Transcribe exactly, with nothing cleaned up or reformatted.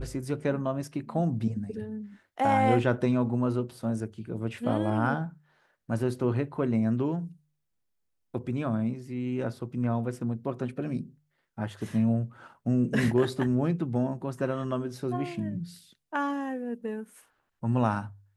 parecidos, eu quero nomes que combinem. Tá? É... Eu já tenho algumas opções aqui que eu vou te falar, hum. mas eu estou recolhendo opiniões e a sua opinião vai ser muito importante para mim. Acho que você tem um, um, um gosto muito bom considerando o nome dos seus bichinhos. Ai, meu Deus. Vamos lá.